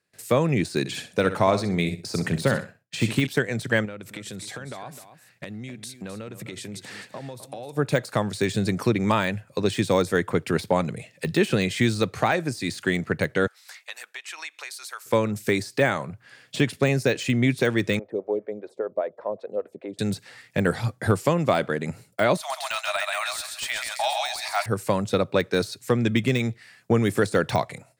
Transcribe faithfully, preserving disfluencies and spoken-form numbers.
phone usage that are causing me some concern. She keeps her Instagram notifications turned off and mutes no notifications, almost all of her text conversations, including mine, although she's always very quick to respond to me. Additionally, she uses a privacy screen protector and habitually places her phone face down. She explains that she mutes everything to avoid being disturbed by constant notifications and her her phone vibrating. I also want to note that I noticed she has always had her phone set up like this from the beginning when we first started talking.